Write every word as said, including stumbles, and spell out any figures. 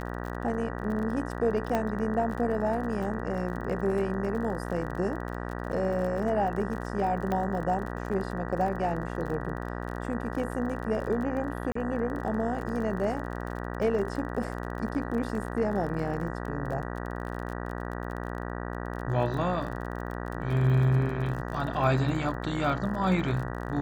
Hani hiç böyle kendiliğinden para vermeyen e, ebeveynlerim olsaydı e, herhalde hiç yardım almadan şu yaşıma kadar gelmiş olurdum. Çünkü kesinlikle ölürüm, sürünürüm ama yine de el açıp iki kuruş isteyemem yani hiçbirinden. Valla eee, hani ailenin yaptığı yardım ayrı. Bu